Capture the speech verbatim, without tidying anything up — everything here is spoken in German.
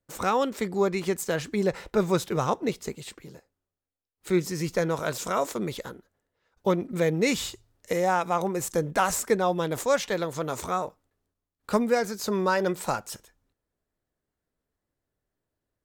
Frauenfigur, die ich jetzt da spiele, bewusst überhaupt nicht zickig spiele? Fühlt sie sich dann noch als Frau für mich an? Und wenn nicht, ja, warum ist denn das genau meine Vorstellung von einer Frau? Kommen wir also zu meinem Fazit.